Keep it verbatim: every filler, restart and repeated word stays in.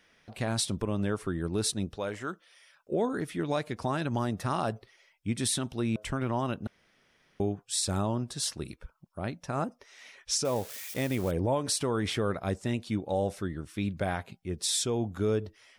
podcast and put on there for your listening pleasure. Or if you're like a client of mine, Todd, you just simply turn it on at night, go sound to sleep. Right, Todd? So anyway, long story short, I thank you all for your feedback. It's so good